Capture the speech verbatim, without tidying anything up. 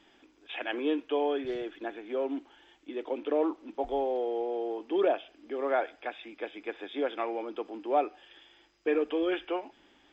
saneamiento y de financiación y de control un poco duras, yo creo que casi casi que excesivas en algún momento puntual. Pero todo esto